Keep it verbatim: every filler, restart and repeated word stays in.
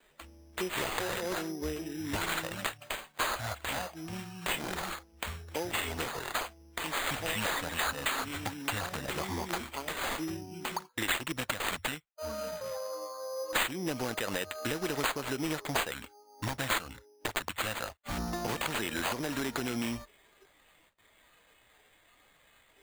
It's all the way I need you. Oh, les célibataires s'il plaît. Signe Nabo Internet, là où ils reçoivent le meilleur conseil. Mobilezone, Porte Plaza. Retrouvez le journal de l'économie